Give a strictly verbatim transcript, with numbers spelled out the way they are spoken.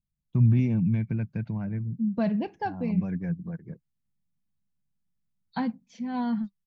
तुम भी, मेरे को लगता है तुम्हारे। बरगद का हाँ, पेड़? बरगद बरगद। अच्छा।